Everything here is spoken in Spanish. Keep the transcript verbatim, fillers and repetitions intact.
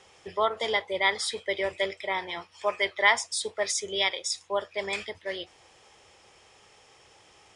Borde lateral superior del cráneo, por detrás superciliares, fuertemente proyectados.